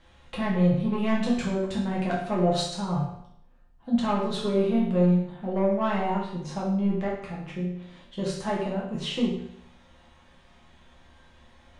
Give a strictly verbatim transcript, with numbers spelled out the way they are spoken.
came in, he began to talk to make up for lost time, and told us where he had been, a long way out in some new back country, just taken up with sheep.